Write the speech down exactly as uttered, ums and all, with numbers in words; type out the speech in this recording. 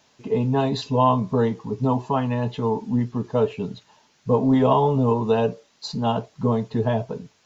A nice long break with no financial repercussions, but we all know that's not going to happen.